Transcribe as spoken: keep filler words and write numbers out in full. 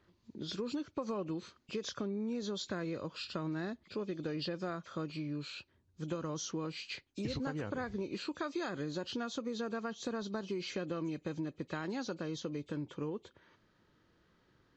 Z różnych powodów dziecko nie zostaje ochrzczone. Człowiek dojrzewa, wchodzi już w dorosłość i, I jednak pragnie i szuka wiary. Zaczyna sobie zadawać coraz bardziej świadomie pewne pytania, zadaje sobie ten trud.